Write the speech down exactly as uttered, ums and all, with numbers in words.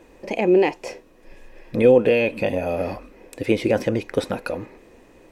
ämnet? Jo, det kan jag. Det finns ju ganska mycket att snacka om.